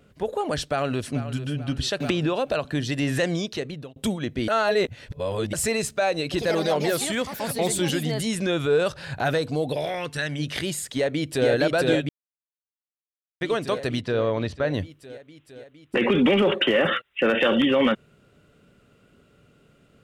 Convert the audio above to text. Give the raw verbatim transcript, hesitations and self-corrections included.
Pourquoi moi je parle de, de, de, de chaque pays d'Europe alors que j'ai des amis qui habitent dans tous les pays? Ah, allez, bon, c'est l'Espagne qui est à l'honneur bien sûr, en ce jeudi dix-neuf heures avec mon grand ami Chris qui habite euh, là-bas de... Ça fait combien de temps que tu habites euh, en Espagne? Bah, écoute, bonjour Pierre, ça va faire dix ans maintenant.